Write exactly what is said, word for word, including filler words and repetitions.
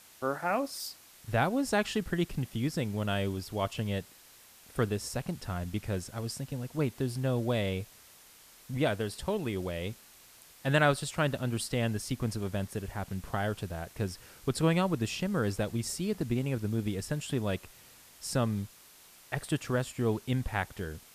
her house? That was actually pretty confusing when I was watching it for this second time, because I was thinking like, wait, there's no way. Yeah, there's totally a way. And then I was just trying to understand the sequence of events that had happened prior to that, because what's going on with the Shimmer is that we see at the beginning of the movie essentially like some extraterrestrial impactor